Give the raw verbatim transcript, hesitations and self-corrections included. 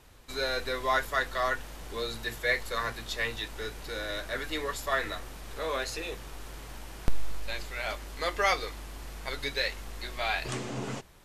The, the Wi-Fi card was defect, so I had to change it, but uh, everything works fine now. Oh, I see. Thanks for the help. No problem. Have a good day. Goodbye.